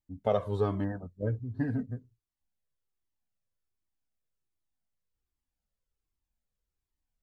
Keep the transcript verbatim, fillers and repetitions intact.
Um parafuso a menos, né?